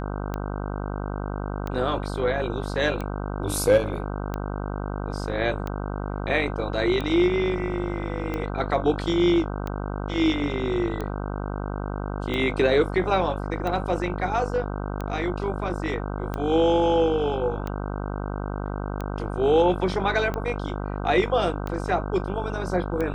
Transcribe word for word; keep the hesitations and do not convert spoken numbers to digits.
Não, que Suelen, Lucellen. Lucellen. Lucellen. É, então, daí ele acabou que que, que, que daí eu fiquei falando, mano, tem que dar pra fazer em casa, aí o que eu vou fazer? Eu vou eu vou, vou chamar a galera pra vir aqui. Aí, mano, falei assim, ah, puta, não vou mandar mensagem pro Renan,